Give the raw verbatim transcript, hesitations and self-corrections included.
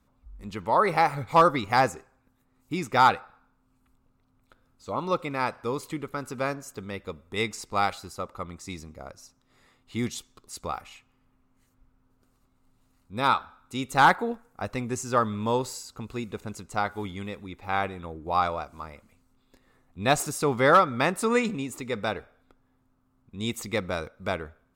And Jabari ha- Harvey has it. He's got it. So I'm looking at those two defensive ends to make a big splash this upcoming season, guys. Huge sp- splash. Now, D-tackle, I think this is our most complete defensive tackle unit we've had in a while at Miami. Nesta Silvera, mentally, needs to get better. Needs to get better. better.